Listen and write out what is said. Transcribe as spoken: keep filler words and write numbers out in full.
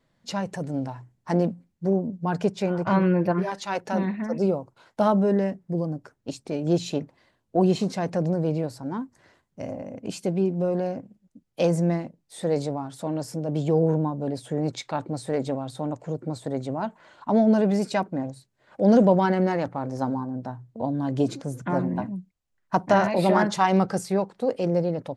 çay tadında. Hani bu market çayındaki Anladım. siyah çay Hı ta- hı. tadı yok. Daha böyle bulanık, işte yeşil. O yeşil çay tadını veriyor sana. Ee, işte bir böyle ezme süreci var. Sonrasında bir yoğurma, böyle suyunu çıkartma süreci var. Sonra kurutma süreci var. Ama onları biz hiç yapmıyoruz. Onları babaannemler yapardı zamanında. Onlar genç kızlıklarında. Anlıyorum. Hatta Aa, o şu zaman an çay makası yoktu. Elleriyle